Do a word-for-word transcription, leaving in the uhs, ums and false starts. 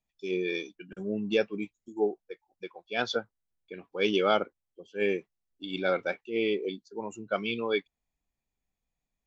que yo tengo un guía turístico de, de confianza que nos puede llevar. Entonces, y la verdad es que él se conoce un camino de